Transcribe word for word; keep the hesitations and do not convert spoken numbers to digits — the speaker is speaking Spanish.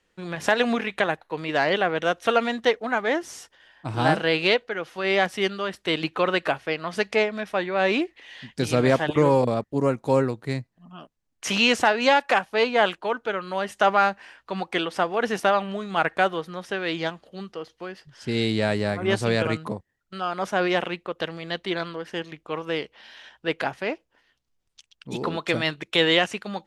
Me sale muy rica la comida, eh, la verdad. Solamente una vez la Ajá. regué, pero fue haciendo este licor de café. No sé qué me falló ahí ¿Te y me sabía salió. puro, a puro alcohol o qué? Ajá. Sí, sabía a café y alcohol, pero no estaba, como que los sabores estaban muy marcados, no se veían juntos, pues. Sí, ya, ya, No que no había sabía sincron. rico. No, no sabía rico. Terminé tirando ese licor de, de café y como que Ucha. me quedé así como